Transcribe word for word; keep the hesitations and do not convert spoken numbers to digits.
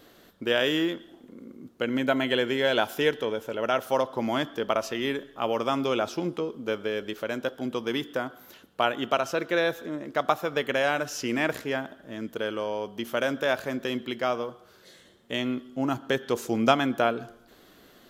De ahí, permítame que les diga el acierto de celebrar foros como este para seguir abordando el asunto desde diferentes puntos de vista para, y para ser capaces de crear sinergia entre los diferentes agentes implicados en un aspecto fundamental